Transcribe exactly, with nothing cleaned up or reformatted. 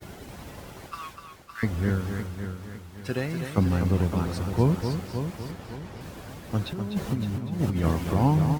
Today, from my little box of quotes, until we are wrong,